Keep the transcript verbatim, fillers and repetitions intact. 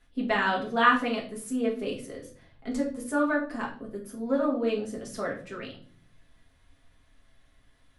He bowed, laughing at the sea of faces, and took the silver cup with its little wings in a sort of dream.